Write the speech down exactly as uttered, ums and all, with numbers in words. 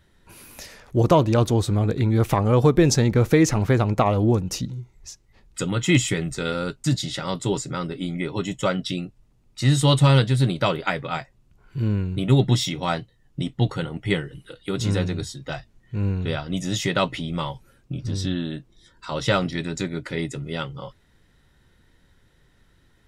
我到底要做什么样的音乐，反而会变成一个非常非常大的问题。怎么去选择自己想要做什么样的音乐，或去专精？其实说穿了，就是你到底爱不爱。嗯，你如果不喜欢，你不可能骗人的，尤其在这个时代。嗯，对啊，你只是学到皮毛，你只是好像觉得这个可以怎么样哦。